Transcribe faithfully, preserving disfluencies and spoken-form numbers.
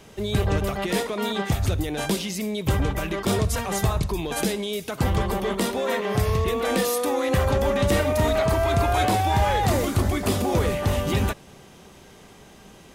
Ale taky reklamní, zlevněné zboží zimní, vodno, velikonoce a svátku moc není. Tak kupuj, kupuj, kupuj, jen tak nestůj, na kobo jde děm tvůj. Tak kupuj, kupuj, kupuj, kupuj, kupuj, kupuj, jen tak